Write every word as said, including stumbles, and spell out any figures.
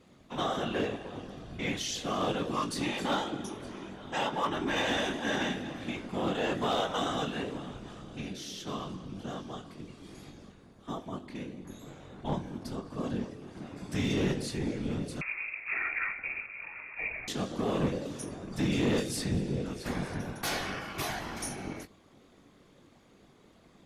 তাহলে ঈশ্বর বুঝি না এমন মেয়ে কি করে বানালে? ঈশ্বর আমাকে আমাকে অন্ধ করে দিয়েছিল, করে দিয়েছিল।